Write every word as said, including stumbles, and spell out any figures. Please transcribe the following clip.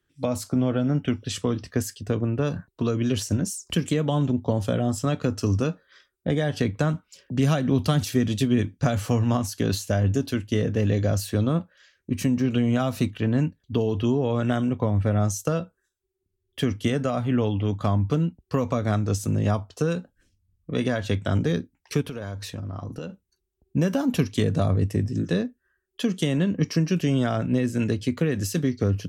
Baskın Oran'ın Türk Dış Politikası kitabında bulabilirsiniz. Türkiye Bandung Konferansı'na katıldı ve gerçekten bir hayli utanç verici bir performans gösterdi Türkiye delegasyonu. Üçüncü Dünya fikrinin doğduğu o önemli konferansta Türkiye dahil olduğu kampın propagandasını yaptı ve gerçekten de kötü reaksiyon aldı. Neden Türkiye davet edildi? Türkiye'nin üçüncü Dünya nezdindeki kredisi büyük ölçüde